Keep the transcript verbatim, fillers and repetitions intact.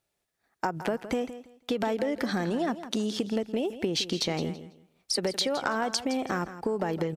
اب وقت ہے کہ بائبل کہانی آپ کی خدمت میں پیش کی جائے۔ سو بچوں، آج میں آپ کو بائبل